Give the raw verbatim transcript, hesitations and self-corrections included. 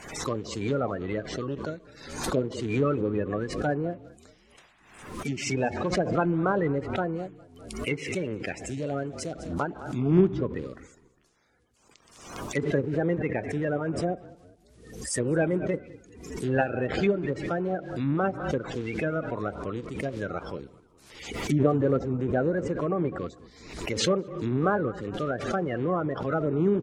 consiguió la mayoría absoluta, consiguió el gobierno de España, y si las cosas van mal en España, es que en Castilla-La Mancha van mucho peor. Es precisamente Castilla-La Mancha seguramente la región de España más perjudicada por las políticas de Rajoy, y donde los indicadores económicos, que son malos en toda España, no ha mejorado ni un